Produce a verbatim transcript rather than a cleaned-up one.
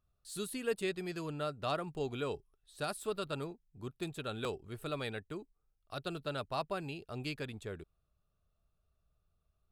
సుశీల చేతిమీద ఉన్న దారంపోగులో శాశ్వతతను గుర్తించడంలో విఫలమైనట్టు అతను తన పాపాన్ని అంగీకరించాడు.